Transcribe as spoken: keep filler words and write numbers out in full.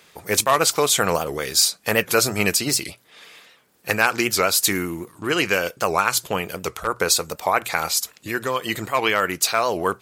It's brought us closer in a lot of ways, and it doesn't mean it's easy. And that leads us to really the, the last point of the purpose of the podcast. You're going, you can probably already tell we're